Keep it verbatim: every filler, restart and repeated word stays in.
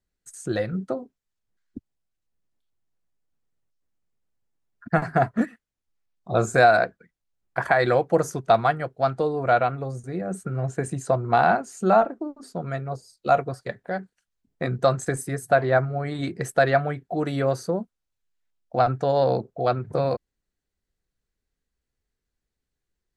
¿Es lento? O sea, ajá, y luego por su tamaño, ¿cuánto durarán los días? No sé si son más largos o menos largos que acá. Entonces sí estaría muy, estaría muy curioso cuánto, cuánto